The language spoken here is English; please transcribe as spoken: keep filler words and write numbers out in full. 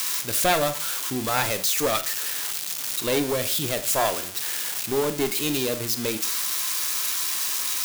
The fellow whom I had struck lay where he had fallen, nor did any of his mates